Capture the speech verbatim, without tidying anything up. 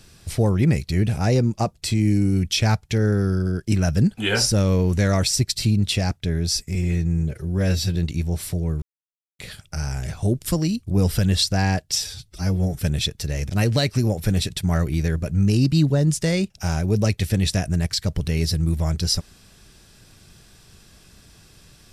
for remake, dude. I am up to chapter eleven. Yeah. So there are sixteen chapters in Resident Evil four. I uh, hopefully will finish that. I won't finish it today, and I likely won't finish it tomorrow either, but maybe Wednesday. Uh, I would like to finish that in the next couple days and move on to some